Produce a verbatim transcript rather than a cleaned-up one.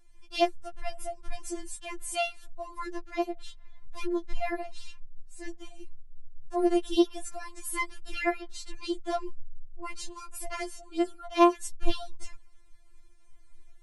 If the prince and princess get safe over the bridge, they will perish, said they, for the king is going to send a carriage to meet them, which looks as new as paint.